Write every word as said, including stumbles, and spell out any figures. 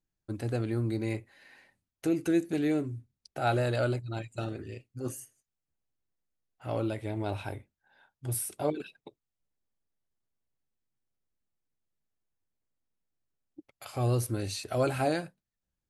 من تلاتة مليون جنيه تلتمية مليون. تعالى لي اقول لك انا عايز اعمل ايه. بص، هقول لك يا عم على حاجه. بص اول حاجة- خلاص ماشي. اول حاجه